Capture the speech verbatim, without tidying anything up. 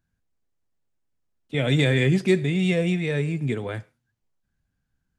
Yeah, yeah, yeah. He's getting, yeah, he, yeah, he can get away.